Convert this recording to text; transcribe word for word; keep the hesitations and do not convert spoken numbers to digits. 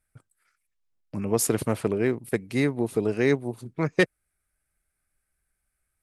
انا بصرف ما في الغيب في الجيب وفي الغيب وفي